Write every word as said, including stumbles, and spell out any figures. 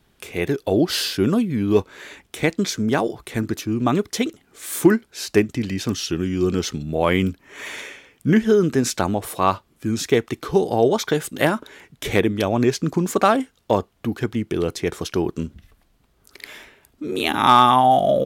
Katte og sønderjyder. Kattens miau kan betyde mange ting, fuldstændig ligesom sønderjydernes møgen. Nyheden den stammer fra videnskab punktum d k, og overskriften er: katte miauer næsten kun for dig, og du kan blive bedre til at forstå den. Miau.